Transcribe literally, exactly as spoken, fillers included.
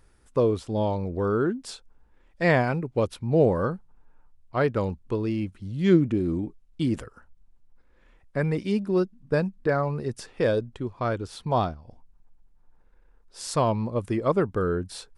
those long words. And what's more, I don't believe you do either." And the eaglet bent down its head to hide a smile. Some of the other birds